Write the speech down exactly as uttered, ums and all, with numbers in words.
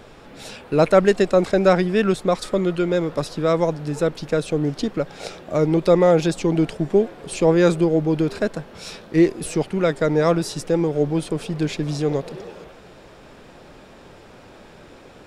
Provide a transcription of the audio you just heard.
La tablette est en train d'arriver, le smartphone de même, parce qu'il va avoir des applications multiples, euh, notamment en gestion de troupeaux, surveillance de robots de traite et surtout la caméra, le système robot Sophie de chez Visionote.